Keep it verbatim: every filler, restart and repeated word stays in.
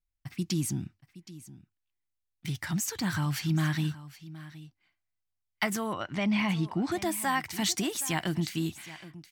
wie diesem. Wie kommst du darauf, Himari? Also, wenn Herr Higure das sagt, verstehe ich's ja irgendwie.